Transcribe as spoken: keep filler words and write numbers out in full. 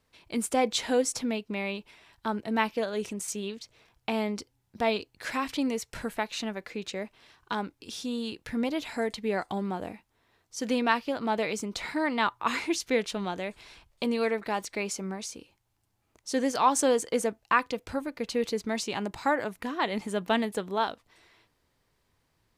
instead chose to make Mary um, immaculately conceived, and by crafting this perfection of a creature, um, he permitted her to be our own mother. So the Immaculate Mother is in turn now our spiritual mother in the order of God's grace and mercy. So this also is, is an act of perfect gratuitous mercy on the part of God in his abundance of love.